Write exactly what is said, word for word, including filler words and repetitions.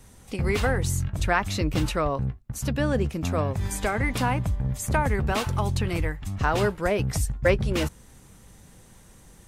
reverse, traction control, stability control, starter type, starter belt alternator, power brakes, braking assist.